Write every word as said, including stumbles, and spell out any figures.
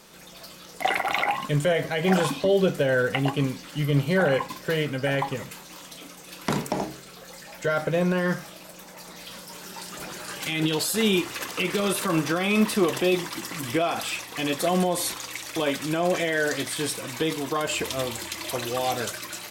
In fact, I can just hold it there and you can you can hear it creating a vacuum. Drop it in there and you'll see it goes from drain to a big gush, and it's almost like no air, it's just a big rush of, of water.